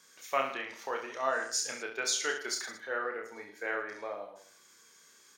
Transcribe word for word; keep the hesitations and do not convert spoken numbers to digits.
funding for the arts in the district is comparatively very low.